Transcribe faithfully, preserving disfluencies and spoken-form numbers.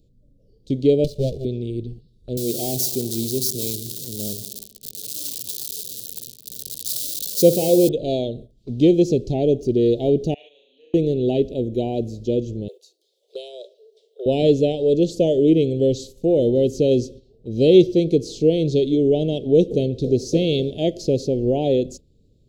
to give us what we need. And we ask in Jesus' name, amen. So if I would uh, give this a title today, I would title it Living in Light of God's Judgment. Now, why is that? We'll just start reading in verse four, where it says, "They think it strange that you run out with them to the same excess of riots